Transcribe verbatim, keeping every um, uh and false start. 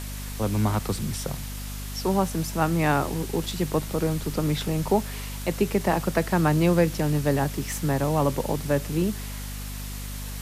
lebo má to zmysel. Súhlasím s vami a určite podporujem túto myšlienku. Etiketa ako taká má neuveriteľne veľa tých smerov alebo odvetví.